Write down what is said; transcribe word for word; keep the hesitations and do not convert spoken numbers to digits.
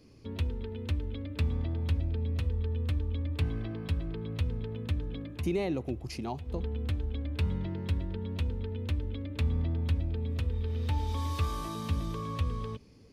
Tinello con cucinotto.